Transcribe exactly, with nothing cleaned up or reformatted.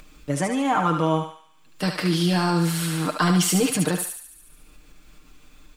väzenie, alebo... Tak ja v... ani si nechcem predstaviť.